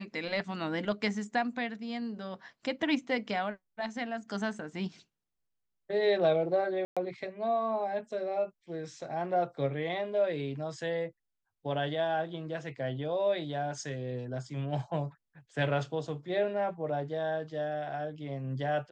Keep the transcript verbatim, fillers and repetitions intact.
el teléfono, de lo que se están perdiendo. Qué triste que ahora hacen las cosas así. Sí, la verdad, yo igual dije, no, a esta edad pues anda corriendo y no sé, por allá alguien ya se cayó y ya se lastimó, se raspó su pierna, por allá ya alguien ya